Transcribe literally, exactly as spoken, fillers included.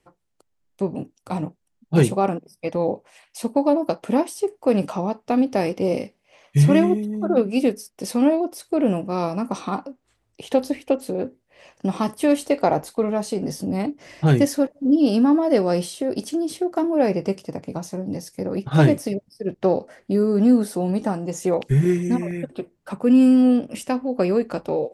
部分、あの、はい。場所があるんですけど、そこがなんかプラスチックに変わったみたいで、へそれを作るえ。技術って、それを作るのが、なんかは、一つ一つの発注してから作るらしいんですね。で、はい。それに今までは1週、いち、にしゅうかんぐらいでできてた気がするんですけど、1はい。ヶ月要するというニュースを見たんですよ。へなので、ちょっえ。と確認した方が良いかと